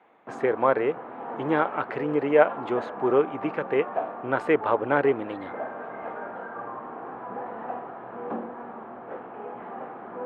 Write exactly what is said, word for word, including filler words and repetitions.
ᱥᱮᱨᱢᱟ ᱨᱮ ᱤᱧᱟᱹᱜ ᱟᱠᱷᱨᱤᱧ ᱨᱮᱭᱟᱜ ᱡᱚᱥ ᱯᱩᱨᱟᱹᱣ ᱤᱫᱤ ᱠᱟᱛᱮ ᱱᱟᱥᱮ ᱵᱷᱟᱵᱽᱱᱟ ᱨᱮ ᱢᱤᱱᱟᱹᱧᱟ ᱾